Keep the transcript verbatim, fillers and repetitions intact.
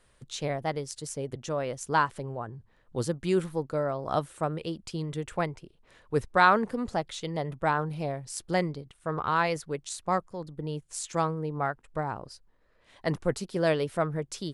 The chair, that is to say the joyous, laughing one, was a beautiful girl of from eighteen to twenty, with brown complexion and brown hair, splendid, from eyes which sparkled beneath strongly marked brows, and particularly from her teeth,